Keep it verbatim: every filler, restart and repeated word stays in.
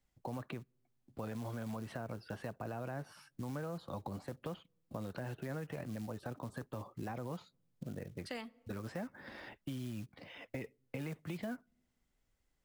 cómo es que podemos memorizar, ya sea palabras, números o conceptos. Cuando estás estudiando, hay que memorizar conceptos largos de, de, sí. de lo que sea. Y eh, él explica